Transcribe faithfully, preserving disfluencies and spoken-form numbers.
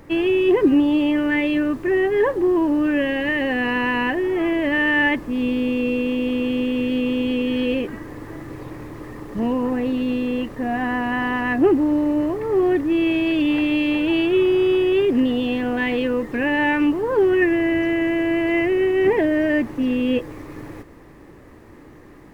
Милою пробурати, ой, как будет милою пробурати.